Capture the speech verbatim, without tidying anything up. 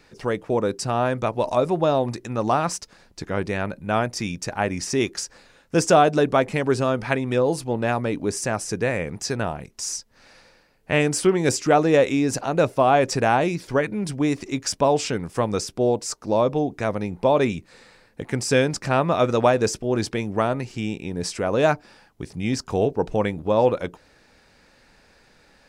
three-quarter time, but were overwhelmed in the last to go down ninety to eighty-six. The side, led by Canberra's own Paddy Mills, will now meet with South Sudan tonight. And Swimming Australia is under fire today, threatened with expulsion from the sport's global governing body. The concerns come over the way the sport is being run here in Australia, with News Corp reporting world